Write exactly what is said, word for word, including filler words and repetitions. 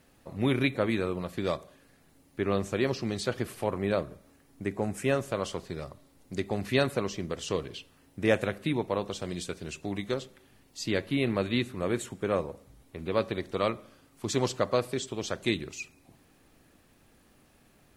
muy rica vida de una ciudad, pero lanzaríamos un mensaje formidable de confianza a la sociedad, de confianza a los inversores, de atractivo para otras administraciones públicas, si aquí en Madrid, una vez superado el debate electoral, fuésemos capaces todos aquellos